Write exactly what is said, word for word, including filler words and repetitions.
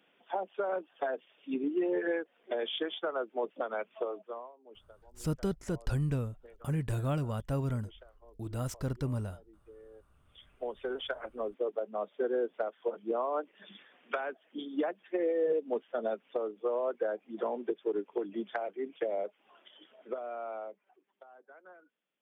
پس از دستگیری شش تن از مستندسازان सततचं थंड आणि ढगाळ वातावरण उदास करतं मला. محسن شهرنازاد و ناصر صفاریان وضعیت مستندسازا در ایران به طور کلی تغییر کرد و بعداً